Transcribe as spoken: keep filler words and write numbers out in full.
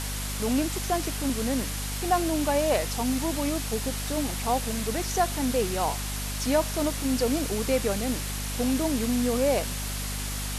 농림축산식품부는 희망농가의 정부 보유 보급종 벼 공급을 시작한 데 이어 지역선호 품종인 오대벼는 공동 육묘에